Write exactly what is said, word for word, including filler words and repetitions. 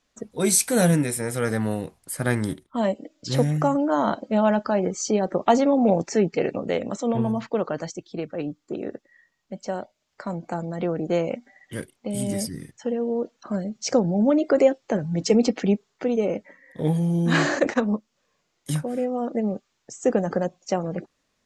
美味しくなるんですね、それでもう、さらに。はい。食ね感が柔らかいですし、あと味ももうついてるので、まあ、そのままうん。袋から出して切ればいいっていう、めっちゃ簡単な料理で、いや、いいでで、すね。それを、はい。しかももも肉でやったらめちゃめちゃプリップリで、おー。なんかもう、いや、これはでもすぐなくなっちゃうので、